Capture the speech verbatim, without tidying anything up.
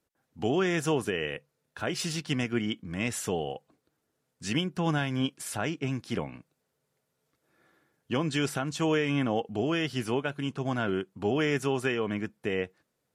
防衛増税開始時期めぐり迷走、自民党内に再延期論。よんじゅうさんちょうえんへの防衛費増額に伴う防衛増税をめぐって、